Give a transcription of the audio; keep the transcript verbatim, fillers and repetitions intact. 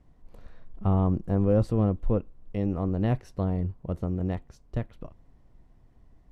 Um, and we also want to put in on the next line what's on the next text box.